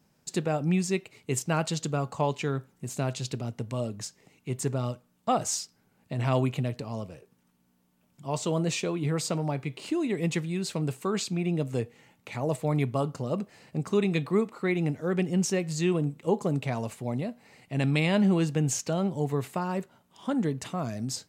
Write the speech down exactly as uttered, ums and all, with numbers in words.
just about music. It's not just about culture. It's not just about the bugs. It's about us and how we connect to all of it. Also on this show, you hear some of my peculiar interviews from the first meeting of the California Bug Club, including a group creating an urban insect zoo in Oakland, California, and a man who has been stung over five hundred times